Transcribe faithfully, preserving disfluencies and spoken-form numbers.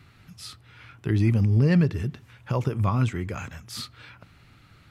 There's even limited health advisory guidance.